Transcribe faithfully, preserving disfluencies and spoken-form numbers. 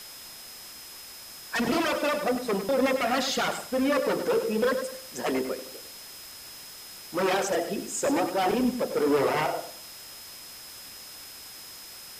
आणि ही मात्र संपूर्णतः शास्त्रीय पद्धतीनंच झाली पाहिजे. मग यासाठी समकालीन पत्रव्यवहार